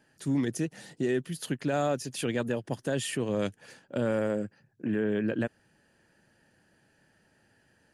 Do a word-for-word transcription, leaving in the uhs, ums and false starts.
tout, mais tu sais, il y avait plus ce truc-là. Tu sais, tu regardes des reportages sur euh, euh, le, la, la